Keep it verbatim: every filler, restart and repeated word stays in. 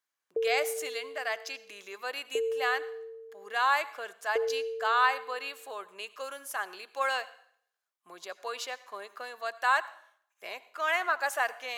Gas सिलिंडराची delivery दितल्यान पुराय खर्चाची काय बरी फोडणी करून सांगली पळय. म्हजे पयशे खंय खंय वतात तें कळ्ळें म्हाका सारकें.